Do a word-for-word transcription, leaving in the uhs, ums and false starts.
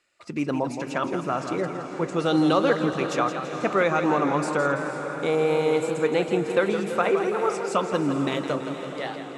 to be the Munster champions last year, which was another complete shock. Tipperary hadn't won a Munster uh, since about nineteen thirty-five, I think it was. Something mental. Yeah.